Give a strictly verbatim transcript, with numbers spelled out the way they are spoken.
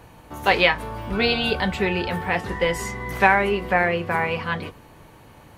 But yeah, really and truly impressed with this. Very, very, very handy.